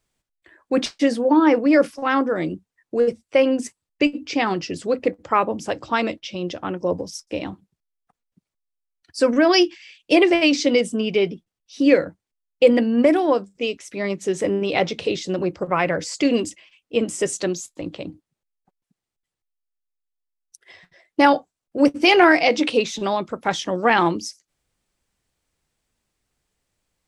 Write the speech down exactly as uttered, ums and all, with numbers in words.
which is why we are floundering with things, big challenges, wicked problems like climate change on a global scale. So really, innovation is needed here in the middle of the experiences and the education that we provide our students in systems thinking. Now, within our educational and professional realms,